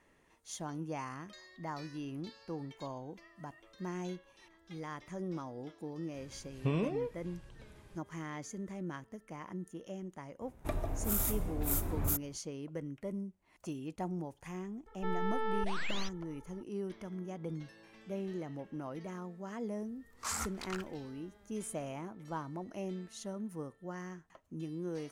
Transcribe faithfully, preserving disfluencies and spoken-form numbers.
Soạn giả, đạo diễn tuồng cổ Bạch Mai là thân mẫu của nghệ sĩ Đình Tinh. Ngọc Hà xin thay mặt tất cả anh chị em tại Úc xin chia buồn cùng nghệ sĩ Bình Tinh. Chỉ trong một tháng em đã mất đi ba người thân yêu trong gia đình. Đây là một nỗi đau quá lớn. Xin an ủi, chia sẻ và mong em sớm vượt qua. Những người